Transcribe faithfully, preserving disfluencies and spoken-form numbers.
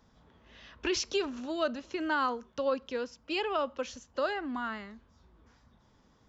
прыжки в воду финал токио с первого по шестое мая